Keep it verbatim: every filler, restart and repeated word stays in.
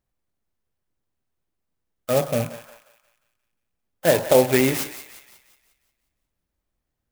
Aham. É, talvez.